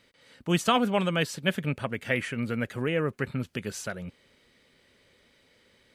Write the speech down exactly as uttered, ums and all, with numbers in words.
But we start with one of the most significant publications in the career of Britain's biggest selling